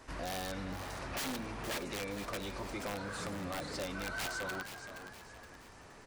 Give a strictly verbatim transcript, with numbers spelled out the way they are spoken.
Um, what are you doing? Because you could be going from, like, say, Newcastle